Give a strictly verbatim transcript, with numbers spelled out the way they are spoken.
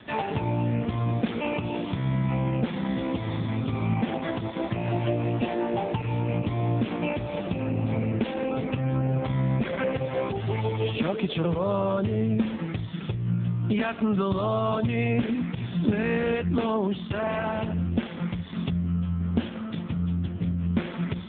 Щоки червоні, як на долоні, видно усе.